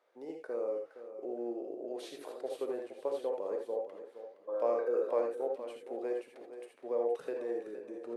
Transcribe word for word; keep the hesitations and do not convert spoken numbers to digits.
clinique euh, au, au chiffre tensionnel du patient, par exemple. Par, euh, par exemple, tu pourrais, tu pourrais, tu pourrais entraîner des, des données